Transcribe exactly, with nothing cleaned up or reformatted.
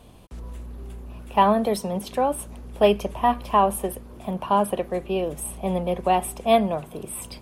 Calendar's minstrels played to packed houses and positive reviews in the Midwest and Northeast.